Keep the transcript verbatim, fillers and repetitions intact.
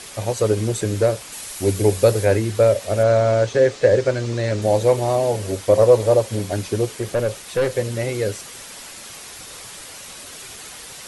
حصل الموسم ده ودروبات غريبة. أنا شايف تقريبا إن معظمها وقرارات غلط من أنشيلوتي، فأنا شايف إن هي